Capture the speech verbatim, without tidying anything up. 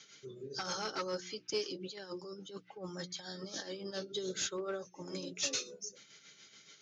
aha aba afite ibyago byo kuma cyane ari nabyo bishobora kumwica